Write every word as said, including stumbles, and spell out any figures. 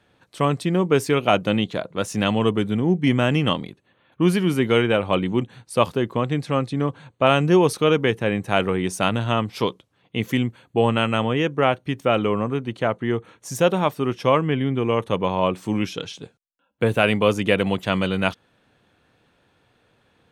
ترانتینو بسیار قدردانی کرد و سینما رو بدون او بی‌معنی نامید. روزی روزگاری در هالیوود ساخته کوانتین ترانتینو برنده اسکار بهترین طراحی صحنه هم شد. این فیلم با هنرنمایی براد پیت و لئوناردو دیکاپریو سیصد و هفتاد و چهار میلیون دلار تا به حال فروش داشته. بهترین بازیگر مکمل نقش